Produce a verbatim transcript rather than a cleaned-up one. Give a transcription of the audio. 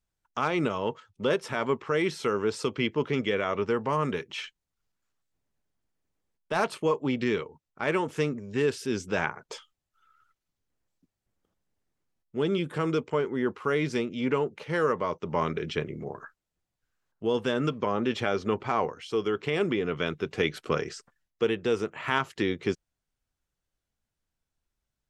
I know. Let's have a praise service so people can get out of their bondage. That's what we do. I don't think this is that. When you come to the point where you're praising, you don't care about the bondage anymore. Well, then the bondage has no power. So there can be an event that takes place, but it doesn't have to, because